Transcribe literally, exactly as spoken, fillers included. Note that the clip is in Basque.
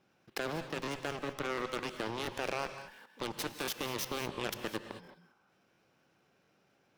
Eta bat erditan du preordorika unietarrak kontzertu eskainizkoen marteleku.